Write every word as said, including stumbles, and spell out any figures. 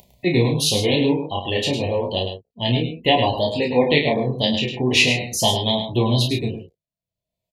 ते घेऊन सगळे लोक आपल्याच्या घरा वतात आणि त्या भातातले गोटे काढून तांचे कुडशें सान्नां धोणस बी करतात.